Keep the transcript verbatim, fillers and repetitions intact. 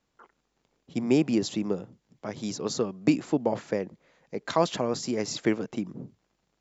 He may be a swimmer but he is also a big football fan and counts Chelsea as his favourite team